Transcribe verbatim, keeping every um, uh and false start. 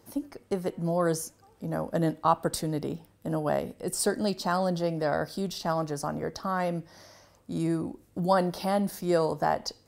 think of it more as, you know, an, an opportunity in a way. It's certainly challenging. There are huge challenges on your time. You, one can feel that